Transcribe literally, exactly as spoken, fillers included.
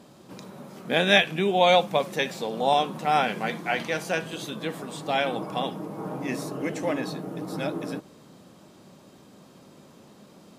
Man, that new oil pump takes a long time. I, I guess that's just a different style of pump. Is which one is it? It's not. Is it?